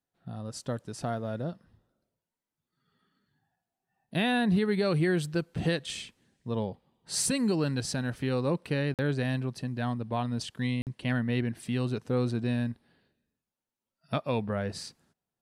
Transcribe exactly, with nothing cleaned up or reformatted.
Uh, let's start this highlight up. And here we go. Here's the pitch. Little single into center field. Okay, there's Andrelton down at the bottom of the screen. Cameron Maybin fields it, throws it in. Uh-oh, Bryce.